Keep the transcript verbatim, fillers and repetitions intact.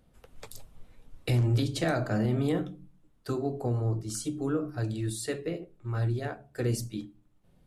En dicha academia tuvo como discípulo a Giuseppe Maria Crespi.